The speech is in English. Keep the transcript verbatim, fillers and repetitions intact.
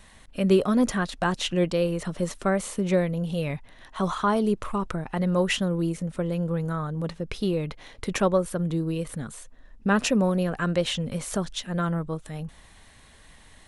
In the unattached bachelor days of his first sojourning here, how highly proper an emotional reason for lingering on would have appeared to troublesome dubiousness. Matrimonial ambition is such an honourable thing.